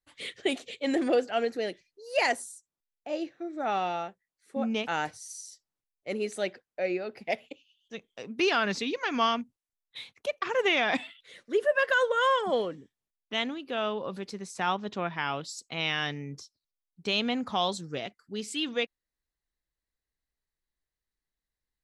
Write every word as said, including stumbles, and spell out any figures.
like in the most ominous way, like, yes, a hurrah for Nick. us. And he's like, are you okay? Like, be honest, are you my mom? Get out of there. Leave Rebecca alone. Then we go over to the Salvatore house and Damon calls Rick. We see Rick